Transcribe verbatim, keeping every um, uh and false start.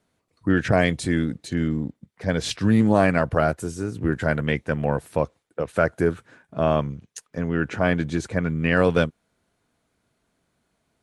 we were trying to to kind of streamline our practices. We were trying to make them more fu- effective, um, and we were trying to just kind of narrow them